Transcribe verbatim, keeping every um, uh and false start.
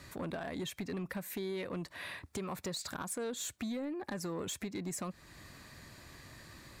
und äh, ihr spielt in einem Café und dem auf der Straße spielen? Also spielt ihr die Songs